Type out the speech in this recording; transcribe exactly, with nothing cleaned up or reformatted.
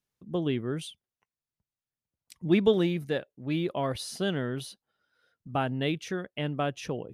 believers, we believe that we are sinners by nature and by choice.